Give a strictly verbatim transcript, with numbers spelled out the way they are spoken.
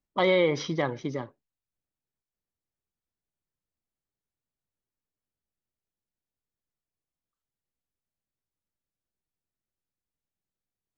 아, 예, 예, 시장, 시장.